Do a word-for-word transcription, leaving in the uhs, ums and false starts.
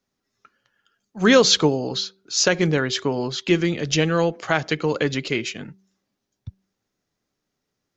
Real schools, secondary schools giving a general practical education.